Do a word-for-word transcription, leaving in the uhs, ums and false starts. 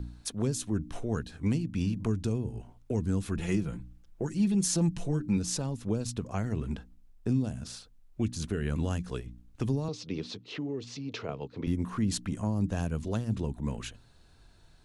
Its westward port may be Bordeaux or Milford Haven, or even some port in the southwest of Ireland, unless, which is very unlikely, the velocity of secure sea travel can be increased beyond that of land locomotion.